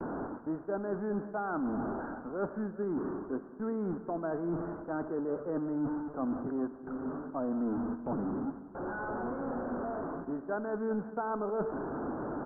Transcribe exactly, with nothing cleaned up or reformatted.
J'ai jamais vu une femme refuser de suivre son mari quand elle est aimée comme Christ a aimé son Église. J'ai jamais vu une femme refuser